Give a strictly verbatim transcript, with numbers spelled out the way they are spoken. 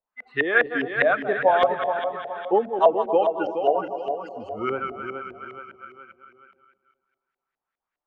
Kirche ist hergefahren, um auf Gottes Wort zu hören.